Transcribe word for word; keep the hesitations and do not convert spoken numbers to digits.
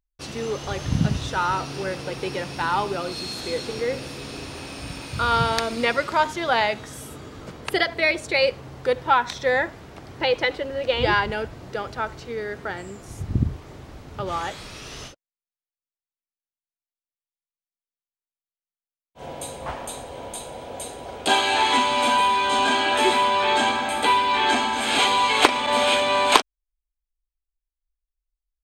To do like a shot where if, like they get a foul, we always use spirit fingers. Um, never cross your legs. Sit up very straight. Good posture. Pay attention to the game. Yeah, no, don't talk to your friends a lot.